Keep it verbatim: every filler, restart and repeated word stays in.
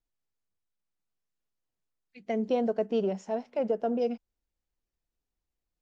Y te entiendo, Katiria. Sabes que yo también